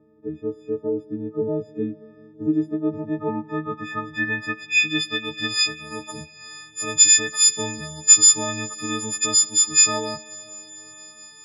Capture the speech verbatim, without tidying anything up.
tej siostrze Faustynie Kowalskiej dwudziestego drugiego lutego tysiąc dziewięćset trzydziestego pierwszego roku. Franciszek wspomniał o przesłaniu, które wówczas usłyszała.